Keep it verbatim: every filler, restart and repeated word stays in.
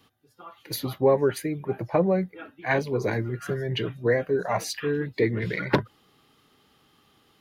This was well received with the public, as was Isaac's image of rather austere dignity.